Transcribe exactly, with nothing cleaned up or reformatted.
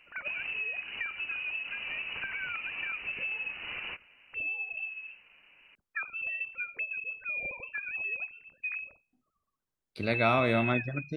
Que legal, eu imagino que